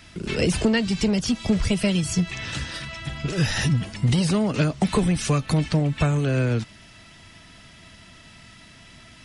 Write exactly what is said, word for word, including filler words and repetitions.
Est-ce qu'on a des thématiques qu'on préfère ici ? euh, Disons, euh, encore une fois, quand on parle... Euh,